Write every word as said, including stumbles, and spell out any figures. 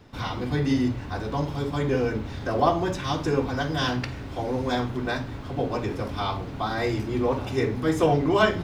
ขาไม่ค่อยดีอาจจะต้องค่อยๆเดินแต่ว่าเมื่อเช้าเจอพนักงานของโรงแรมคุณนะเขาบอกว่าเดี๋ยวจะพาผมไปมีรถเข็นไปส่งด้วย